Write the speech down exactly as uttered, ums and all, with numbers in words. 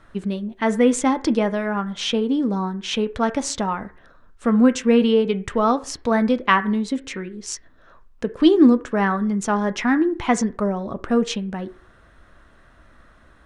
evening as they sat together on a shady lawn shaped like a star, from which radiated twelve splendid avenues of trees. The queen looked round and saw a charming peasant girl approaching by